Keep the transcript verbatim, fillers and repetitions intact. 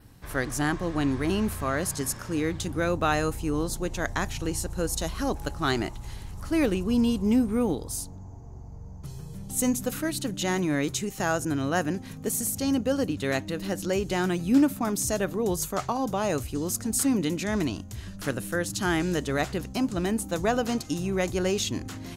For example, when rainforest is cleared to grow biofuels which are actually supposed to help the climate. Clearly, we need new rules. Since the first of January two thousand eleven, the Sustainability Directive has laid down a uniform set of rules for all biofuels consumed in Germany. For the first time, the directive implements the relevant E U regulation.